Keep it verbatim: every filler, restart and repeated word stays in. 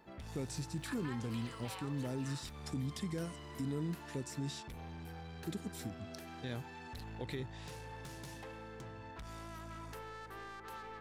plötzlich die Türen in Berlin aufgehen, weil sich PolitikerInnen plötzlich bedroht fühlen. Ja, okay.